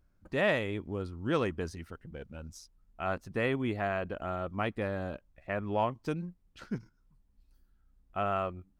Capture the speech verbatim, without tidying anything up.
Today was really busy for commitments. Uh, today we had uh, Micah Hanlongton. um,